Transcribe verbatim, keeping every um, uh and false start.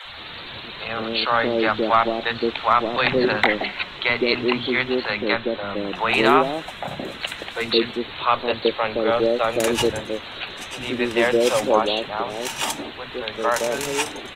And we'll try to get flap this flap blade to get into here to get the blade off. But you just pop this front growth, so I'm going to leave it there to wash it out with the garden.